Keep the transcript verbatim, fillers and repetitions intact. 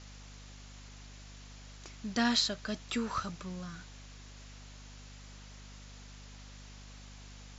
даша катюха была